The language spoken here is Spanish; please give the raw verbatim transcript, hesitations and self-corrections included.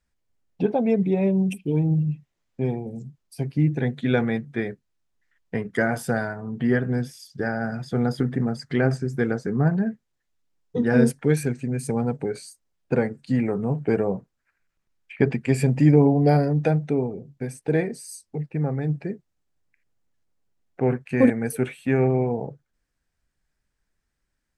Yo también bien, estoy eh, pues aquí tranquilamente en casa. Un viernes ya son las últimas clases de la semana y ya Ujú. después el fin de semana pues tranquilo, ¿no? Pero fíjate que he sentido una, un tanto de estrés últimamente porque Por- me surgió